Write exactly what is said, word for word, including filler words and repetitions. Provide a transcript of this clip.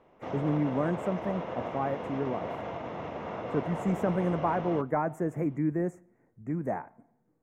is when you learn something, apply it to your life. So if you see something in the Bible where God says, hey, do this, do that.